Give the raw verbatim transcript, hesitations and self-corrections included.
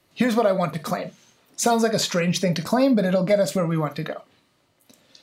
Here's what I want to claim. Sounds like a strange thing to claim, but it'll get us where we want to go.